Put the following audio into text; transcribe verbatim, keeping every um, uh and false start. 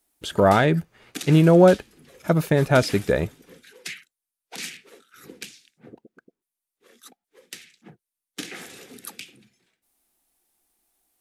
subscribe, and you know what? Have a fantastic day.